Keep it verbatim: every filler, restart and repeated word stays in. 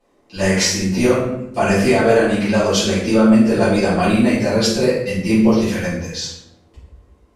La extinción parecía haber aniquilado selectivamente la vida marina y terrestre en tiempos diferentes.